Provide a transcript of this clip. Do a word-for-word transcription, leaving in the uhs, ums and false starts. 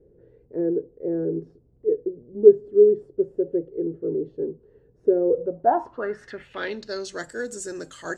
and and it lists really specific information. So the best place to find those records is in the card